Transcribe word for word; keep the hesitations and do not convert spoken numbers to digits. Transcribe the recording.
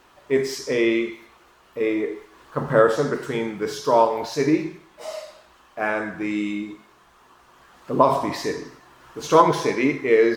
It's a, a comparison between the strong city and the, the lofty city. The strong city is